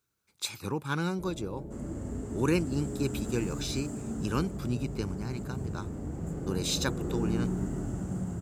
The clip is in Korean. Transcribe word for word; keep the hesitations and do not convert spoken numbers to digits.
제대로 반응한 거죠. 오랜 인기의 비결 역시 이런 분위기 때문이 아닐까 합니다. 노래 시작부터 울리는